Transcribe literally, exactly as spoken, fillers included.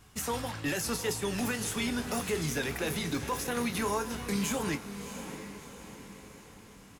décembre, l'association Move and Swim organise avec la ville de Port-Saint-Louis-du-Rhône une journée